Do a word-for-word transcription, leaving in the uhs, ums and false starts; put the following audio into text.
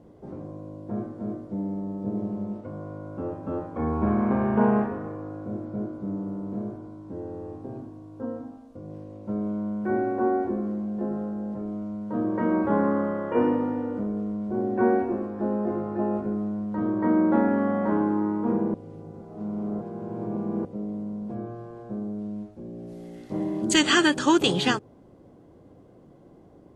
在他的头顶上